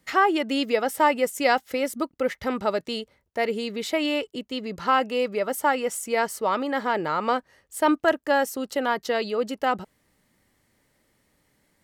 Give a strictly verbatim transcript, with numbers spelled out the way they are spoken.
तथा यदि व्यवसायस्य फेस्बुक् पृष्ठं भवति तर्हि विषये इति विभागे व्यवसायस्य स्वामिनः नाम, सम्पर्क सूचना च योजिता भवति।